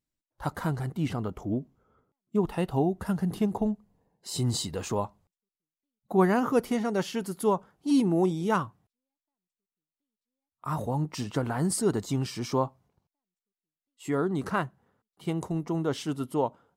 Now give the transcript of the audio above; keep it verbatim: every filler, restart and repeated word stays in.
他看看地上的图，又抬头看看天空，欣喜地说：果然和天上的狮子座一模一样。阿黄指着蓝色的晶石说：雪儿，你看，天空中的狮子座